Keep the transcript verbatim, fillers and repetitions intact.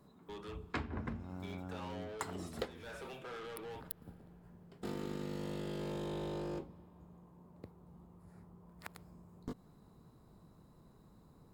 tudo. Ah, então, se tivesse algum problema...